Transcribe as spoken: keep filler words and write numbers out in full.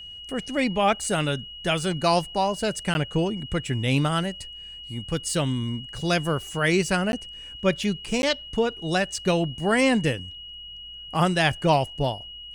For three bucks on a dozen golf balls, that's kind of cool. You can put your name on it. You can put some clever phrase on it. But you can't put Let's Go Brandon on that golf ball.